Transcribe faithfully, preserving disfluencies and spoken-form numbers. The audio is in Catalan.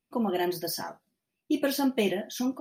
com a grans de sal, i per Sant Pere són